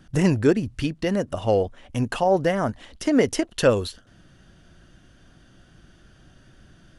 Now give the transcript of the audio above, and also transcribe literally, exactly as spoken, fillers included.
Then Goody peeped in at the hole and called down, "Timmy Tiptoes!"